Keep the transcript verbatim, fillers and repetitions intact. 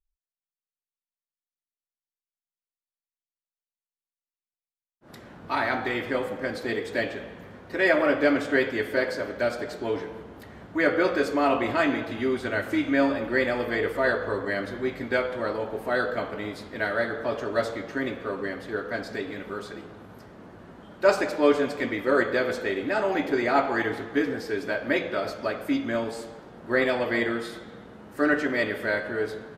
Hi, I'm Dave Hill from Penn State Extension. Today I want to demonstrate the effects of a dust explosion. We have built this model behind me to use in our feed mill and grain elevator fire programs that we conduct to our local fire companies in our agricultural rescue training programs here at Penn State University. Dust explosions can be very devastating, not only to the operators of businesses that make dust, like feed mills, grain elevators, furniture manufacturers,